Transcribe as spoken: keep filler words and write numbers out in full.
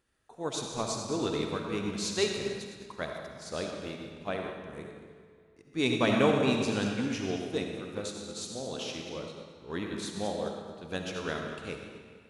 Of course, a possibility of our being mistaken as to the craft in sight being a pirate brig, it being by no means an unusual thing for vessels as small as she was, or even smaller, to venture around the Cape.